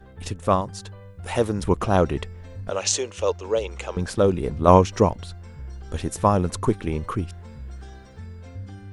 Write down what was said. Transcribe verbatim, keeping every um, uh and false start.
It advanced, the heavens were clouded, and I soon felt the rain coming slowly in large drops, but its violence quickly increased.